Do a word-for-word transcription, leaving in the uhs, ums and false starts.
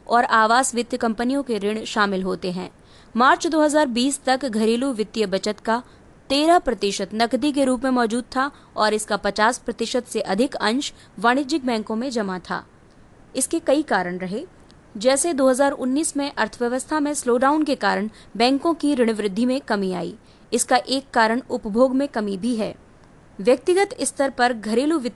और आवास वित्त कंपनियों के ऋण शामिल होते हैं। मार्च दो हज़ार बीस तक घरेलू वित्तीय बचत का तेरह प्रतिशत नकदी के रूप में मौजूद था और इसका पचास प्रतिशत से अधिक अंश वाणिज्यिक बैंकों में जमा था। इसके कई कारण रहे, जैसे दो हज़ार उन्नीस में अर्थव्यवस्था में स्लोडाउन के कारण बैंकों की ऋण वृद्धि में कमी आई। इसका एक कारण उपभोग में कमी भी है। व्यक्तिगत स्तर पर घरेलू वित्त